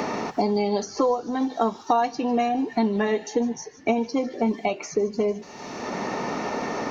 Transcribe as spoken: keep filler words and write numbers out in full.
and an assortment of fighting men and merchants entered and exited.